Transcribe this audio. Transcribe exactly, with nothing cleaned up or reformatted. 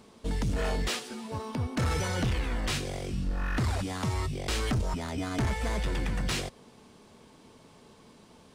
Yeah, yeah, yeah, yeah, yeah, yeah.